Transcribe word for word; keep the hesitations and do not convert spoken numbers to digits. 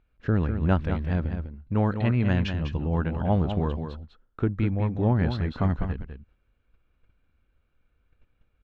Surely nothing in heaven, nor any mansion of the Lord in all his worlds, could be more gloriously carpeted.